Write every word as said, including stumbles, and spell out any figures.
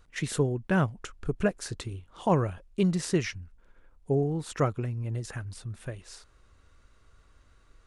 She saw doubt, perplexity, horror, indecision, all struggling in his handsome face.